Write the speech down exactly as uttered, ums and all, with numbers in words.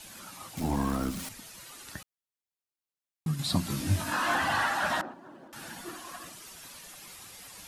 or uh, something.